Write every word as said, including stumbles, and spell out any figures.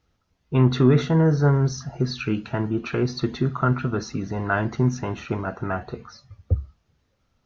Intuitionism's history can be traced to two controversies in nineteenth century mathematics.